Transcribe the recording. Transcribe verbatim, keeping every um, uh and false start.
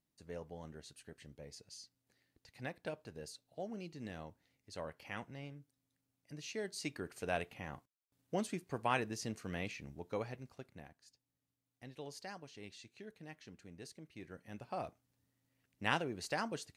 It's available under a subscription basis. To connect up to this, all we need to know is our account name and the shared secret for that account. Once we've provided this information, we'll go ahead and click Next, and it'll establish a secure connection between this computer and the hub. Now that we've established the